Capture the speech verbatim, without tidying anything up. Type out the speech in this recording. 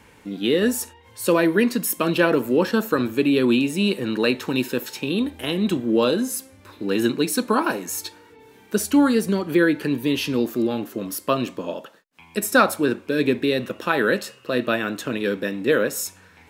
years. So I rented Sponge Out of Water from Video Easy in late twenty fifteen and was pleasantly surprised. The story is not very conventional for long-form SpongeBob. It starts with Burger Beard the Pirate, played by Antonio Banderas,